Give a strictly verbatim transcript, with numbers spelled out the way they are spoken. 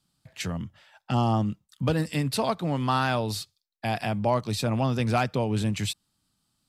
spectrum. Um, but in, in talking with Miles at, at Barclays Center, one of the things I thought was interesting